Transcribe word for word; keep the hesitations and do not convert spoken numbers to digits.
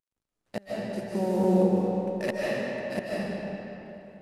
Tipo,